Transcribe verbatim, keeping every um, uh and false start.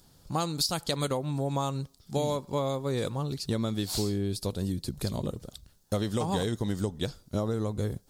Man snackar med dem och man vad, vad, vad gör man liksom? Ja, men vi får ju starta en YouTube-kanal där uppe. Ja, vi vloggar Aha. ju, vi kommer ju vlogga. Ja, vi vloggar ju.